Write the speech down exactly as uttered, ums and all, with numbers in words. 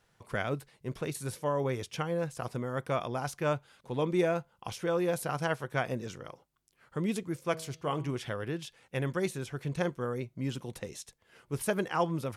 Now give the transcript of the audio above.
crowds in places as far away as China, South America, Alaska, Colombia, Australia, South Africa, and Israel. Her music reflects her strong Jewish heritage and embraces her contemporary musical taste. With seven albums of